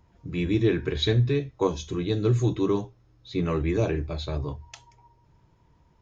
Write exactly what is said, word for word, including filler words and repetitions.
Vivir el presente construyendo el futuro sin olvidar el pasado.